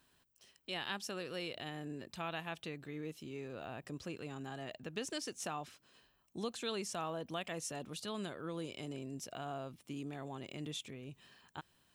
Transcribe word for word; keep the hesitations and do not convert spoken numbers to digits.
Yeah, absolutely. And Todd, I have to agree with you uh, completely on that. Uh, the business itself looks really solid. Like I said, we're still in the early innings of the marijuana industry. Uh,